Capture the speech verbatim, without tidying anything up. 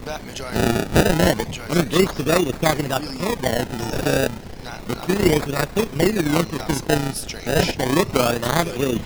That majority. Today, today was talking about really, snowballs and uh, the videos, and I think maybe the interesting thing to look at, and I haven't really